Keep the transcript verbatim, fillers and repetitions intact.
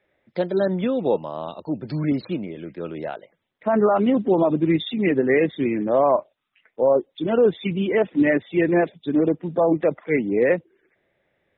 ထန်တလန်မြို့ပေါ်မှာအခုဘယ်သူတွေရှိနေတယ်လို့ပြောလို့ရလဲထန်တလန်မြို့ပေါ်မှာဘယ်သူတွေရှိနေတယ်လဲဆိုရင်တော့ဟောကျွန်တော်တို့ C D F နဲ့ C N F ကျွန်တော်တို့ပူးပေါင်းတပ်ဖွဲ့ရဲ့